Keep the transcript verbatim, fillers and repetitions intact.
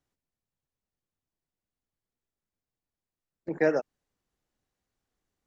كده.